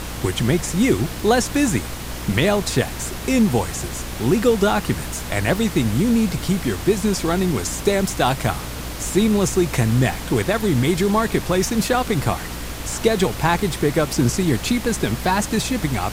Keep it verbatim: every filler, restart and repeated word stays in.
which makes you less busy. Mail checks, invoices, legal documents, and everything you need to keep your business running with Stamps dot com. Seamlessly connect with every major marketplace and shopping cart. Schedule package pickups and see your cheapest and fastest shipping options